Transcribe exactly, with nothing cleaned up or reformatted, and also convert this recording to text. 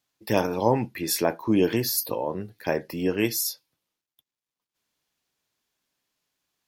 interrompis la kuiriston kaj diris: